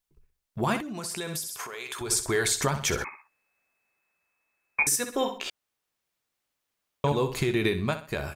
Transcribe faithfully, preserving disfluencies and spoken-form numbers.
Why do Muslims pray to a square structure? The simple located in Mecca